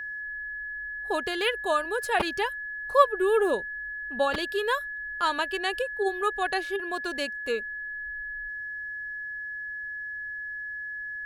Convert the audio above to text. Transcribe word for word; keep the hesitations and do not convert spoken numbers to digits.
হোটেলের কর্মচারীটা খুব রূঢ়, বলে কিনা আমাকে নাকি কুমড়োপটাশের মতো দেখতে!